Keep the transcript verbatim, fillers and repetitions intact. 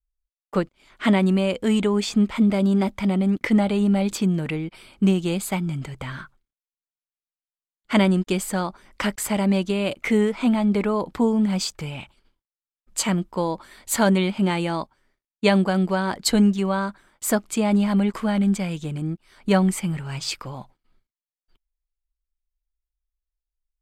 곧 하나님의 의로우신 판단이 나타나는 그날에 임할 진노를 내게 쌓는도다. 하나님께서 각 사람에게 그 행한 대로 보응하시되 참고 선을 행하여 영광과 존귀와 썩지 아니함을 구하는 자에게는 영생으로 하시고